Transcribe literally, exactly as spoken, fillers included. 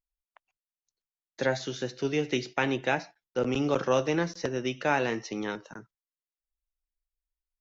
Tras sus estudios de Hispánicas, Domingo Ródenas se dedica a la enseñanza.